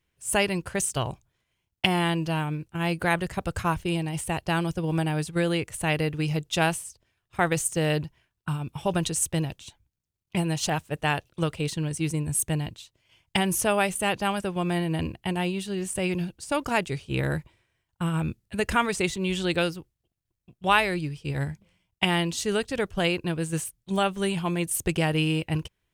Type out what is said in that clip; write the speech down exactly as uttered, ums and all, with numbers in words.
site in Crystal. And um, I grabbed a cup of coffee and I sat down with a woman. I was really excited. We had just harvested um, a whole bunch of spinach, and the chef at that location was using the spinach. And so I sat down with a woman, and and, and I usually just say, you know, so glad you're here. Um, the conversation usually goes, why are you here? And she looked at her plate, and it was this lovely homemade spaghetti and